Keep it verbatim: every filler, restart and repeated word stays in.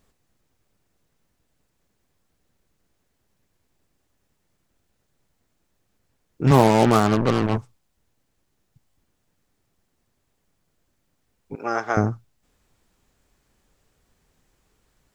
No, mano, pero no. Ajá.